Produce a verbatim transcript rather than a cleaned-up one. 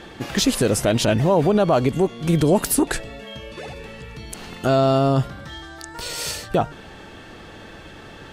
Geschichte, das Kleinstein. Oh, wunderbar. Geht, wo, geht ruckzuck. Äh, ja.